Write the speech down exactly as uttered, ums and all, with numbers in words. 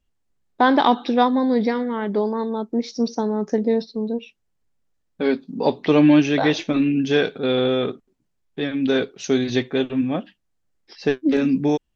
Ben de Abdurrahman hocam vardı. Onu anlatmıştım sana, hatırlıyorsundur. Evet, Abdurrahman Hoca'ya geçmeden önce e, benim de söyleyeceklerim var. Senin bu